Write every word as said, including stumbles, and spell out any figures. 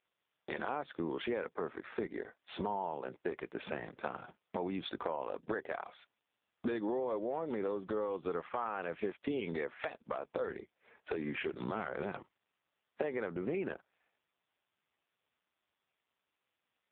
In our school, she had a perfect figure, small and thick at the same time. Well, we used to call her Brick House. Big Roy warned me those girls that are fine at fifteen get fat by thirty, so you shouldn't marry them. Thinking of Davina,